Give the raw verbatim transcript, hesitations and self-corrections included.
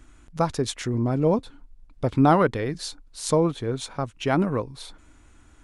That is true, my lord, but nowadays soldiers have generals.